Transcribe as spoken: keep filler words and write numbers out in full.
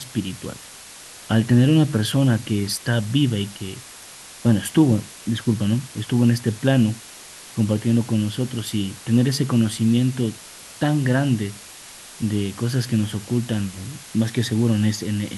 espiritual. Al tener una persona que está viva y que, bueno, estuvo, disculpa, ¿no? Estuvo en este plano compartiendo con nosotros y tener ese conocimiento tan grande de cosas que nos ocultan, más que seguro en, ese, en,